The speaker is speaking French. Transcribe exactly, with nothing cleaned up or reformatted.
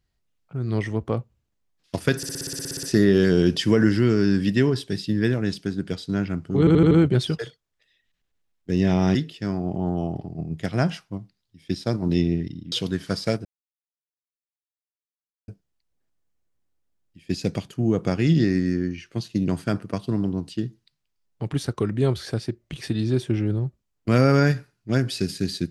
Euh, non, je vois pas. En fait, c'est, euh, tu vois le jeu vidéo Space Invader, l'espèce de personnage un peu Oui, oui, oui, oui, bien sûr. pixel. Ben, il y a un hic en, en- en carrelage, quoi. Il fait ça dans des, sur des façades. Il fait ça partout à Paris et je pense qu'il en fait un peu partout dans le monde entier. En plus, ça colle bien parce que c'est assez pixelisé ce jeu, non? Ouais, ouais, ouais. Ouais, puis c'est c'est- c'est